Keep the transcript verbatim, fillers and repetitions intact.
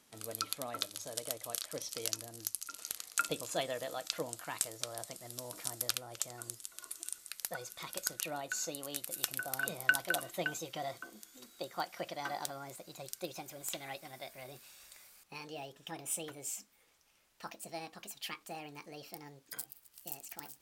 and when you fry them, so they go quite crispy, and um, people say they're a bit like prawn crackers, or I think they're more kind of like um, those packets of dried seaweed that you can buy. Yeah, like a lot of things, you've got to be quite quick about it, otherwise that you do, do tend to incinerate them a bit, really. And yeah, you can kind of see there's pockets of air, pockets of trapped air in that leaf, and um, yeah, it's quite